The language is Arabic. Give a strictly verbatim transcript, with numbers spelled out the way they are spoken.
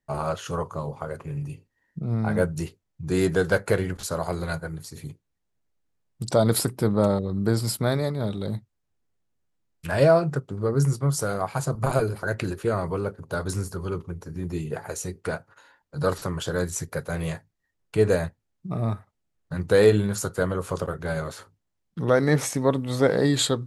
آه الشركاء وحاجات من دي. حاجات امم. دي دي ده, ده الكارير بصراحة اللي انا كان نفسي فيه. انت نفسك تبقى بيزنس مان يعني ولا ايه؟ ما هي اه انت بتبقى بيزنس مان بس على حسب بقى الحاجات اللي فيها. انا بقول لك انت بيزنس ديفلوبمنت دي دي سكة، إدارة المشاريع دي سكة تانية كده يعني. اه. انت ايه اللي نفسك تعمله الفترة الجاية مثلا؟ والله نفسي برضو زي اي شاب